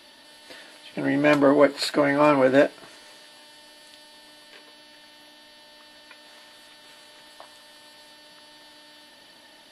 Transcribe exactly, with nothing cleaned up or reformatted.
You can remember what's going on with it.